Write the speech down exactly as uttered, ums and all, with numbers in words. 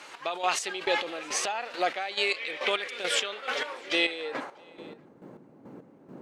Vamos a semipeatonalizar la calle en toda la extensión de